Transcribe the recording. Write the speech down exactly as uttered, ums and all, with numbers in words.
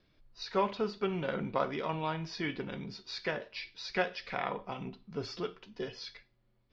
Scott has been known by the online pseudonyms Sketch, Sketchcow, and The Slipped Disc.